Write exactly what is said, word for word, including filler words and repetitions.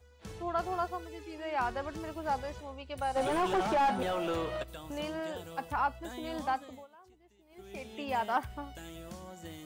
थोड़ा थोड़ा सा मुझे चीजें याद है, बट मेरे को ज्यादा इस मूवी के बारे में ना कुछ याद नहीं। सुनील, अच्छा आपने सुनील दत्त बोला, मुझे सुनील शेट्टी याद आ